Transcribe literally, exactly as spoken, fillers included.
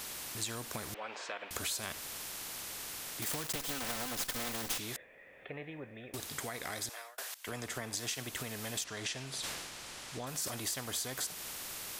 zero point one seven percent. Before taking the helm as Commander-in-Chief, Kennedy would meet with Dwight Eisenhower during the transition between administrations. Once, on December sixth,